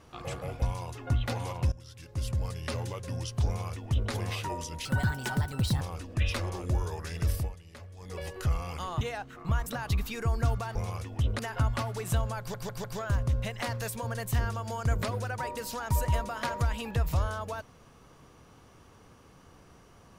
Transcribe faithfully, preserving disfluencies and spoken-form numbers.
All I do is grind, play shows and chill with honeys, all I do is shine. Show the world, ain't it funny, I'm one of a kind. Uh, yeah, mine's logic if you don't know about me. Now I'm always on my gr gr gr grind. And at this moment in time, I'm on the road when I write this rhyme, sitting behind Raheem Devine. What?